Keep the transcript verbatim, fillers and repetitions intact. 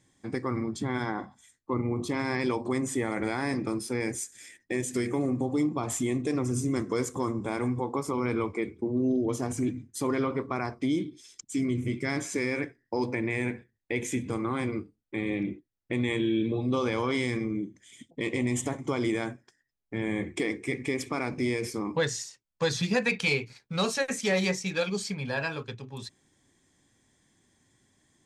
gente con mucha, con mucha elocuencia, ¿verdad? Entonces, estoy como un poco impaciente. No sé si me puedes contar un poco sobre lo que tú, o sea, si- sobre lo que para ti significa ser o tener éxito, ¿no? En, en, en el mundo de hoy, en, en esta actualidad. Eh, ¿qué, qué, qué es para ti eso? Pues, pues fíjate que no sé si haya sido algo similar a lo que tú pusiste.